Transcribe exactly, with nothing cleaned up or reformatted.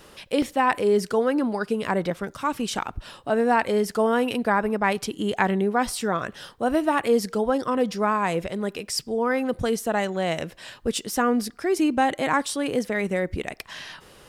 If that is going and working at a different coffee shop, whether that is going and grabbing a bite to eat at a new restaurant, whether that is going on a drive and like exploring the place that I live, which sounds crazy, but it actually is very therapeutic.